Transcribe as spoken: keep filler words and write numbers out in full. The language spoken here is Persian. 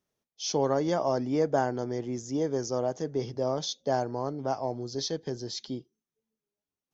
شورای عالی برنامه‌ریزی وزارت بهداشت، درمان و آموزش پزشکی